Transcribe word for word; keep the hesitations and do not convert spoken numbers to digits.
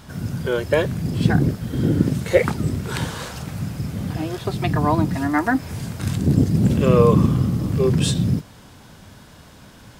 You like that? Sure. Okay. Okay, you were supposed to make a rolling pin, remember? Oh, oops.